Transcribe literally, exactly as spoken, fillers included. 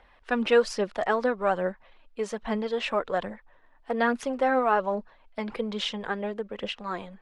From Joseph, the elder brother, is appended a short letter, announcing their arrival and condition under the British Lion.